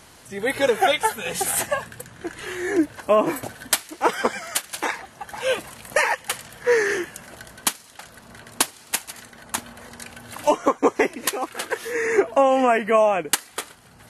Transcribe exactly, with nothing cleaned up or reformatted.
See, we could have fixed this. Oh. Oh my god. Oh my god.